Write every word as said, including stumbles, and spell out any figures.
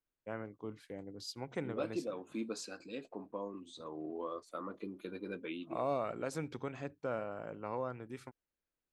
يعمل جولف يعني، بس ممكن نبقى دلوقتي نس... بقوا فيه، بس هتلاقيه في كومباوندز او في اماكن كده كده بعيد يعني. اه لازم تكون حتة اللي هو نضيفة.